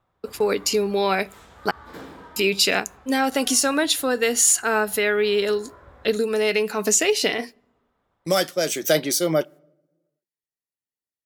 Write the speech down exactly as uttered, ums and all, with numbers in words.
look forward to more like future. Now, thank you so much for this uh, very il- illuminating conversation. My pleasure. Thank you so much.